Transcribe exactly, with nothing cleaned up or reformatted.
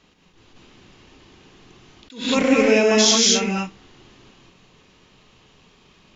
тупорылая машина